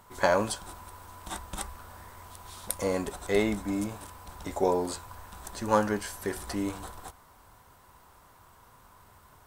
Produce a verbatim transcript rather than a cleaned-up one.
pounds, and A B equals two hundred fifty